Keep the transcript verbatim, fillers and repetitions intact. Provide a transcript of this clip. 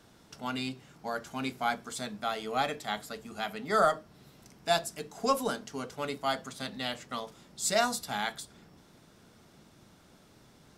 twenty or a twenty-five percent value-added tax like you have in Europe, that's equivalent to a twenty-five percent national sales tax.